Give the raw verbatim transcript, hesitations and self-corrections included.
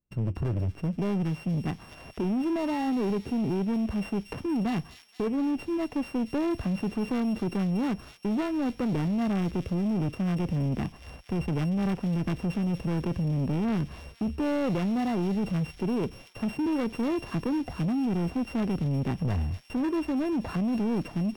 정도 풀어드렸죠? 네, 그렇습니다. 임진왜란을 일으킨 일본 탓이 큽니다. 일본이 침략했을 때 당시 조선 조정이요, 우방이었던 명나라에게 도움을 요청하게 됩니다. 그래서 명나라 군대가 조선에 들어오게 됐는데요. 이때 명나라 일부 장수들이 자신들 거처에 작은 관악로를 설치하게 됩니다. 네. 중국에서는 관으로 전투